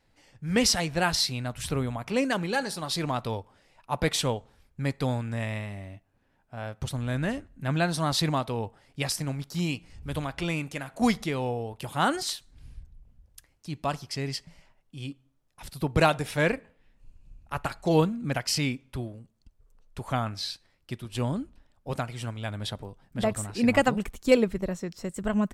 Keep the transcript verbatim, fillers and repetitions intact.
Μέσα η δράση να τους τρώει ο Μακλέιν, να μιλάνε στον ασύρματο απ' έξω με τον... Ε, ε, πώς τον λένε, να μιλάνε στον ασύρματο οι αστυνομικοί με τον Μακλέιν και να ακούει και ο, και ο Hans. Και υπάρχει, ξέρεις, η, αυτό το μπράντεφερ ατακών μεταξύ του, του Hans και του John, όταν αρχίζουν να μιλάνε μέσα από, μέσα από τον ασύρματο. Είναι καταπληκτική η αλληλεπίδρασή τους, έτσι, πραγματικά.